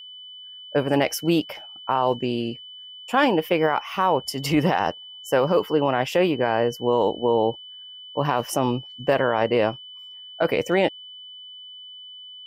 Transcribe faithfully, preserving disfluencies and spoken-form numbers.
over the next week, I'll be trying to figure out how to do that. So hopefully when I show you guys, we'll, we'll, we'll have some better idea. Okay, three inch.